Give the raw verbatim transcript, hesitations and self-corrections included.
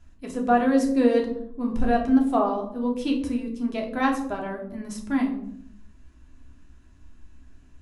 If the butter is good when put up in the fall, it will keep till you can get grass butter in the spring.